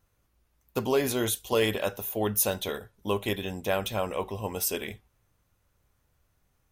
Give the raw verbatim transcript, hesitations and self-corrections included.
The Blazers played at the Ford Center, located in downtown Oklahoma City.